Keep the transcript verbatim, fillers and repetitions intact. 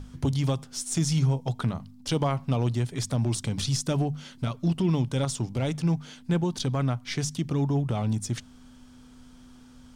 podívat z cizího okna. Třeba na lodě v istanbulském přístavu, na útulnou terasu v Brightonu nebo třeba na šestiproudou dálnici v